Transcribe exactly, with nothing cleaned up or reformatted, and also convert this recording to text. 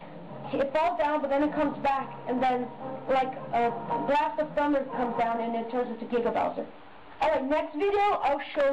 it falls down, but then it comes back, and then like a blast of thunder comes down, and it turns into Giga Bowser. Alright, next video I'll show